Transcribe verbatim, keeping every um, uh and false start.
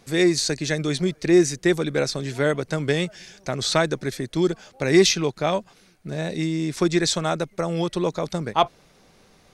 Fez isso aqui já em dois mil e treze, teve a liberação de verba também, está no site da Prefeitura, para este local, né, e foi direcionada para um outro local também.